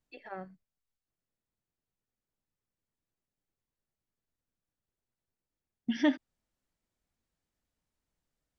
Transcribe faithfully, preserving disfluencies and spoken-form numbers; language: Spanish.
Hija,